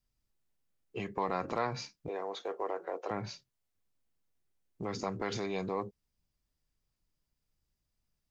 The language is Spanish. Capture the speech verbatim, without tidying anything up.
Y por atrás, digamos que por acá atrás, lo están persiguiendo